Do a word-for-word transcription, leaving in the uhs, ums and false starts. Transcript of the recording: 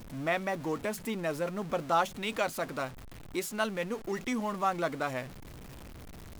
ਮੈਂ ਮੈਗੋਟਸ ਦੀ ਨਜ਼ਰ ਨੂੰ ਬਰਦਾਸ਼ਤ ਨਹੀਂ ਕਰ ਸਕਦਾ। ਇਸ ਨਾਲ ਮੈਨੂੰ ਉਲਟੀ ਹੋਣ ਵਾਂਗ ਲੱਗਦਾ ਹੈ।